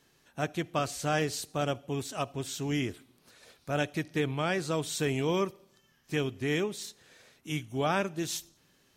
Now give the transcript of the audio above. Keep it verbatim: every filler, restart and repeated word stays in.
a que passais para a possuir, para que temais ao Senhor teu Deus e guardes